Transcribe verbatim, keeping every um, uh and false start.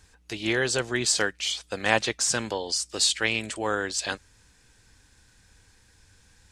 The years of research, the magic symbols, the strange words and